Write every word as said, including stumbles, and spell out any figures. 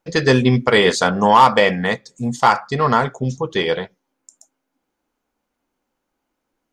dell'impresa Noah Bennett infatti non ha alcun potere.